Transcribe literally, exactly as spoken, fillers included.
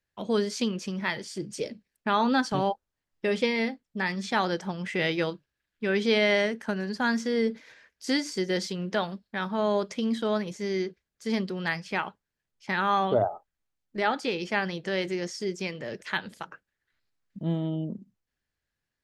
或者是性侵害的事件，然后那时候有一些男校的同学有有一些可能算是支持的行动，然后听说你是之前读男校，想要了解一下你对这个事件的看法。嗯，